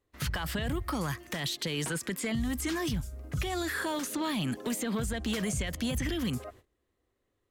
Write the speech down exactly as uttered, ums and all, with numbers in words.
В кафе «Руккола». Та ще й за спеціальною ціною. Келих Хаус Вайн. Усього за п'ятдесят п'ять гривень.